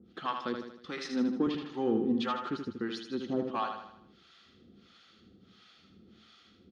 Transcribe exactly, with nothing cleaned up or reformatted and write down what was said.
complex plays an important role in John Christopher's The Tripod.